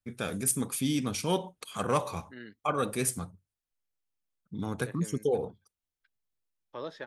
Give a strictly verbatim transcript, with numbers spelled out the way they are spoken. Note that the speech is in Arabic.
انت جسمك فيه نشاط، حركها. امم حرك جسمك، ما تاكلش لكن وتقعد. خلاص يا